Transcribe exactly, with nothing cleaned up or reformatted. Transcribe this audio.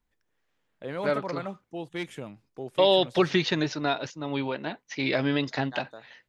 A mí me gusta claro, por lo menos Pulp Fiction. Pulp Fiction oh, Pulp Fiction es una, es una muy buena. Sí, a mí me encanta. Me encanta.